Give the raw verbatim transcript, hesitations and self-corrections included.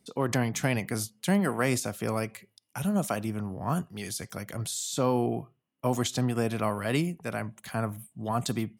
or during training, because during a race, I feel like, I don't know if I'd even want music. Like I'm so overstimulated already that I kind of want to be